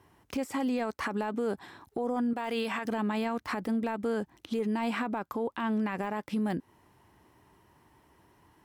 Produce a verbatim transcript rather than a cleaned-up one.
थेसालियाव थाब्लाबो अरनबारि हाग्रामायाव थादोंब्लाबो लिरनाय हाबाखौ आं नागाराखैमोन।